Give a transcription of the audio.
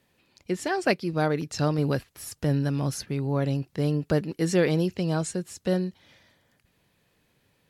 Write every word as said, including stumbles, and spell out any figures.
It sounds like you've already told me what's been the most rewarding thing, but is there anything else that's been